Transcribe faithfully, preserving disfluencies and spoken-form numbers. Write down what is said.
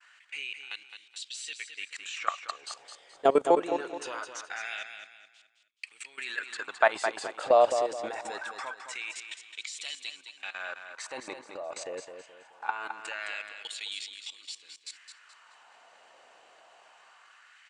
pay and, and specifically constructors. Now we've already looked at um, we've already looked at the basics of classes, methods, properties, extending uh, extending classes, and um, also using constants.